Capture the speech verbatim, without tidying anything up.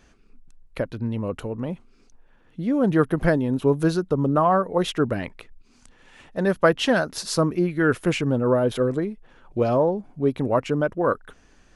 Captain Nemo told me. "You and your companions will visit the Manar Oyster Bank. And if by chance some eager fisherman arrives early, well, we can watch him at work."